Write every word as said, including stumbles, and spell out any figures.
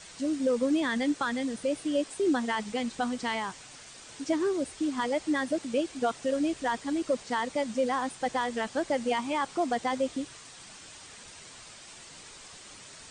बुजुर्ग लोगों ने आनन फानन उसे सीएचसी महाराजगंज पहुंचाया, जहां उसकी हालत नाजुक देख डॉक्टरों ने प्राथमिक उपचार कर जिला अस्पताल रेफर कर दिया है। आपको बता दें कि